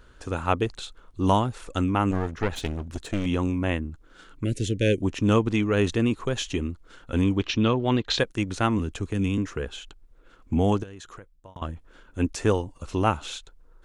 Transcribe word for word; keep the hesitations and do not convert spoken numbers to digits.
to the habits, life, and manner of dressing of the two young men, matters about which nobody raised any question, and in which no one except the examiner took any interest. More days crept by, until, at last,